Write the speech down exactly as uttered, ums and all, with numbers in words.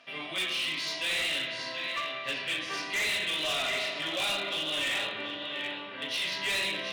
for which she stands has been scandalized throughout the land, and she's getting